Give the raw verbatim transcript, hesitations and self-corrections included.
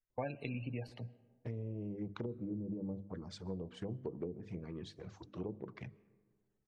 ¿Cuál elegirías tú? Eh, creo que yo me iría más por la segunda opción, por ver cien años en el futuro, porque